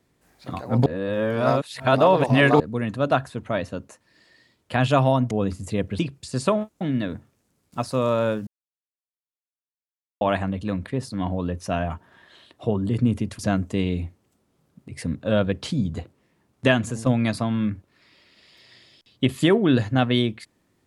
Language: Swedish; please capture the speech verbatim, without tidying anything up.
Ja, uh, ja, David, när det borde det inte vara dags för Price att kanske ha en två nittiotre säsong nu. Alltså bara Henrik Lundqvist som har hållit så här hållit nittiotvå procent i liksom över tid. Den säsongen som i fjol när vi gick